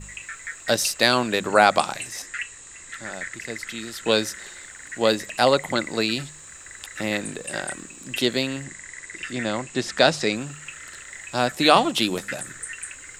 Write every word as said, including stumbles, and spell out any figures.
astounded rabbis uh, because Jesus was was eloquently and um, giving, you know, discussing uh, theology with them.